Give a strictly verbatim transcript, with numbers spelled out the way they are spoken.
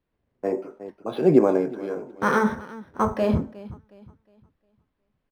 Nah itu, maksudnya gimana itu yang Heeh, oke.